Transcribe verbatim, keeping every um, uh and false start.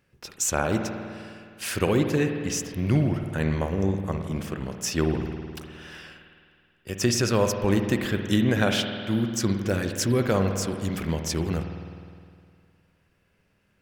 sagt, Freude ist nur ein Mangel an Information. Jetzt ist es so, als Politikerin hast du zum Teil Zugang zu Informationen.